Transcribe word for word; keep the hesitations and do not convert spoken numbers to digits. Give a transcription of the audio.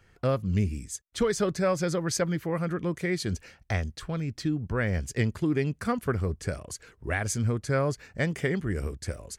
of me's. Choice Hotels has over seventy-four hundred locations and twenty-two brands, including Comfort Hotels, Radisson Hotels, and Cambria Hotels.